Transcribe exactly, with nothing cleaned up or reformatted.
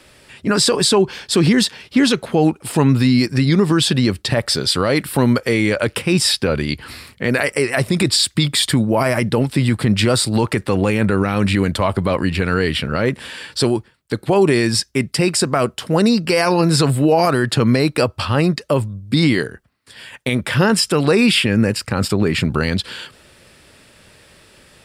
You know, so so so here's here's a quote from the the University of Texas, right? From a, a case study. And I, I think it speaks to why I don't think you can just look at the land around you and talk about regeneration, right? So the quote is, it takes about twenty gallons of water to make a pint of beer. And Constellation, that's Constellation Brands,